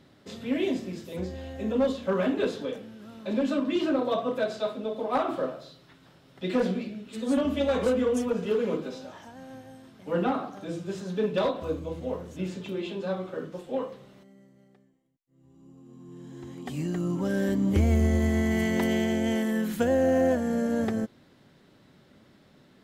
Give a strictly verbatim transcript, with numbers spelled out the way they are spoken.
experience these things in the most horrendous way. And there's a reason Allah put that stuff in the Quran for us. Because we, we don't feel like we're the only ones dealing with this stuff. We're not. This, this has been dealt with before. These situations have occurred before. You were never